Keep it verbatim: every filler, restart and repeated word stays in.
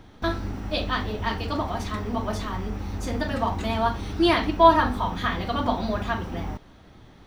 อ่ะเอะอะเอะอะแกก็บอกว่าฉันบอกว่าฉันฉันจะไปบอกแม่ว่าเนี่ยพี่โป้ทำของหายแล้วก็มาบอกว่าโมทำอีกแล้ว